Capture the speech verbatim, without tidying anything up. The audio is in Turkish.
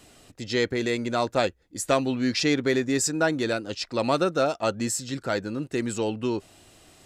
C H P'li Engin Altay, İstanbul Büyükşehir Belediyesi'nden gelen açıklamada da adli sicil kaydının temiz olduğu,